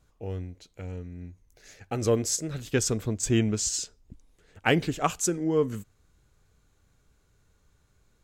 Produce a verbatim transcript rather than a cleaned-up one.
Und ähm, ansonsten hatte ich gestern von zehn bis eigentlich achtzehn Uhr